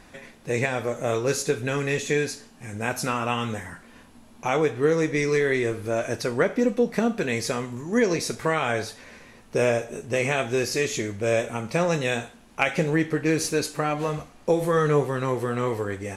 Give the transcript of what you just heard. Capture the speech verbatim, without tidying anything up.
They have a, a list of known issues, and that's not on there. I would really be leery of, uh, it's a reputable company, so I'm really surprised that they have this issue. But I'm telling you, I can reproduce this problem over and over and over and over again.